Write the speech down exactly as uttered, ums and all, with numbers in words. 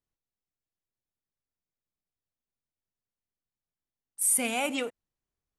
Sério?